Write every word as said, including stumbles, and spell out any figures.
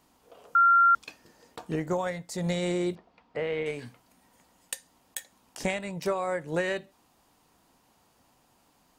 You're going to need a canning jar lid,